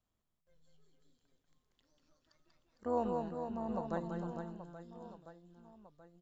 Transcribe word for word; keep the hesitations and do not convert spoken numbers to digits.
рома мама больна